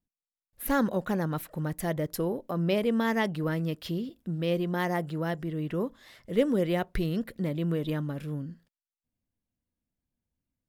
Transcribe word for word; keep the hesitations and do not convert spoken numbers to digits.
Sam oka na mabuku matandatũ, merĩ ma rangi wa nyeki, merĩ ma rangi wa mbirũirũ, rĩmwe rĩa pink na rĩmwe rĩa maroon.